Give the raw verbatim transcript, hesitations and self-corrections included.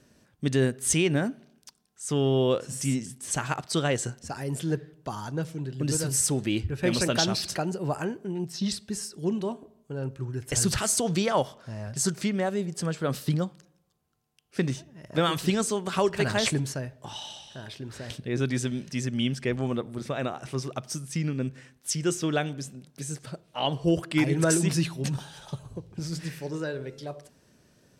mit den Zähnen so die Sache abzureißen. So einzelne Bahnen von der Lippe. Und es tut so weh, du fängst wenn man es dann ganz, schafft. ganz over an und dann ziehst bis runter und dann blutet es. Es tut fast so weh auch. Ja, ja. Das tut viel mehr weh wie zum Beispiel am Finger. Finde ich. Ja, wenn man am Finger so Haut wegreißt. Kann schlimm sein. Oh. Ja, schlimm sein. Da ist so diese, diese Memes, gell, wo man wo das so einer versucht abzuziehen und dann zieht das so lang, bis, bis das Arm hochgeht. Einmal um sich rum. Bis es die Vorderseite wegklappt.